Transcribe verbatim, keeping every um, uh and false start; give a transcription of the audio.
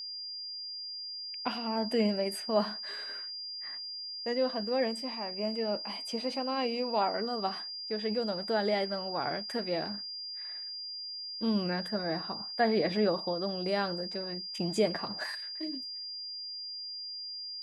啊，对，没错。那就很多人去海边就，哎，其实相当于玩儿了吧，就是又能锻炼，又能玩儿，特别，嗯，那特别好。但是也是有活动量的，就挺健康。